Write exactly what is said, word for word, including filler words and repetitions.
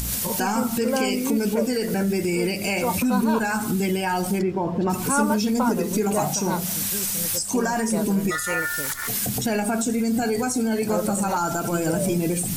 perché come potete ben vedere è più dura delle altre ricotte, ma semplicemente perché io la faccio scolare sotto un piano, cioè la faccio diventare quasi una ricotta salata poi alla fine, per